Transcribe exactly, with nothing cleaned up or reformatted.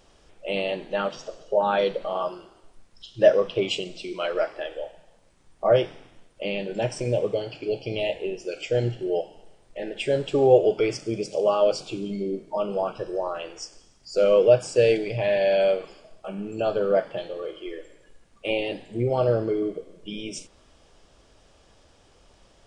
and now just applied um, that rotation to my rectangle. Alright, and the next thing that we're going to be looking at is the trim tool. And the trim tool will basically just allow us to remove unwanted lines. So let's say we have another rectangle right here, and we want to remove these